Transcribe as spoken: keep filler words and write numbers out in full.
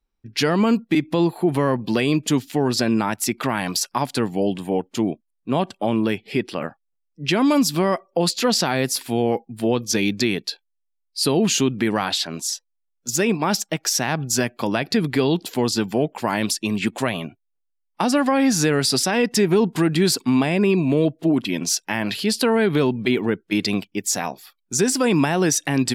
German people who were blamed for the Nazi crimes after World War Two, not only Hitler. Germans were ostracized for what they did. So should be Russians. They must accept the collective guilt for the war crimes in Ukraine. Otherwise, their society will produce many more Putins, and history will be repeating itself. This way, malice and